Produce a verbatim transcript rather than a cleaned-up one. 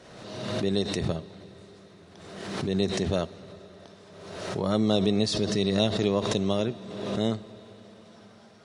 بالاتفاق بالاتفاق وأما بالنسبة لآخر وقت المغرب ها